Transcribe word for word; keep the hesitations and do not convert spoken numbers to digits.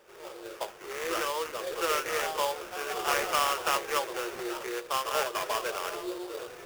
原由以色列公司开发商用的解决方案。老爸在哪里？